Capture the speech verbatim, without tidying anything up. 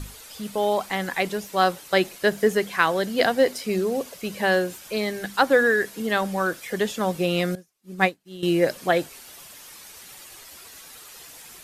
people, and I just love like the physicality of it too, because in other, you know, more traditional games, you might be like